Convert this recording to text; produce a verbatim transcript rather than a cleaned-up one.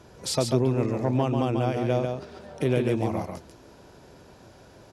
صدرنا الرمان ما إلى إلى الإمارات.